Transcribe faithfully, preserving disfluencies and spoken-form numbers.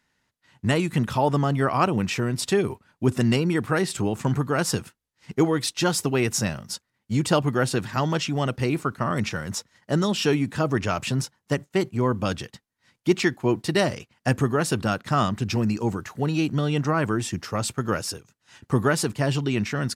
Now you can call them on your auto insurance too with the Name Your Price tool from Progressive. It works just the way it sounds. You tell Progressive how much you want to pay for car insurance, and they'll show you coverage options that fit your budget. Get your quote today at Progressive dot com to join the over twenty-eight million drivers who trust Progressive. Progressive Casualty Insurance